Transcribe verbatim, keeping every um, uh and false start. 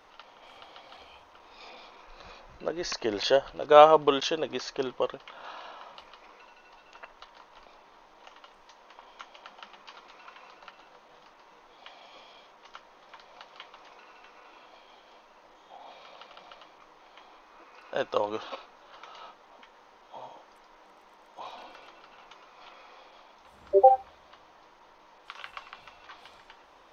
Nag-skill siya. Naghahabol siya, nag-skill pa rin. Ito.